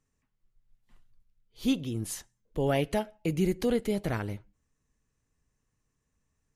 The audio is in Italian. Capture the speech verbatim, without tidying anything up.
Higgins, poeta e direttore teatrale.